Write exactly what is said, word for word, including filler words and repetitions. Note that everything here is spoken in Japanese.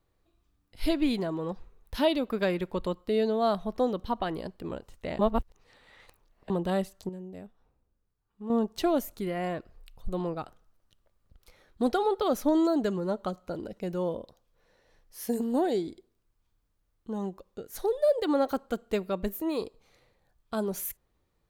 ヘビーなもの、体力がいることっていうのはほとんどパパにやってもらってて、パパも大好きなんだよ。もう超好きで、子供がもともとはそんなんでもなかったんだけど、すごいなんかそんなんでもなかったっていうか、別にあの